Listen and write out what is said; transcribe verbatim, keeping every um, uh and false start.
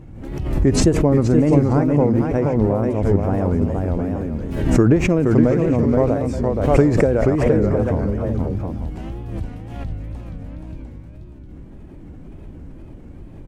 It's just one of the many high-quality patient lines offered by L M. For additional information on the products, please go to updo dot com.